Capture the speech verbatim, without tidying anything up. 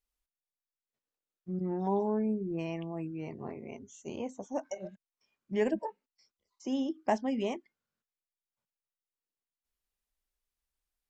Muy bien, muy bien, muy bien. Sí, estás, eh, yo creo que sí, vas muy bien.